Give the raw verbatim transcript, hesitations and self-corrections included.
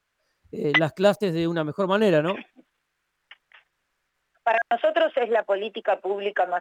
eh, las clases de una mejor manera, ¿no? Para nosotros es la política pública más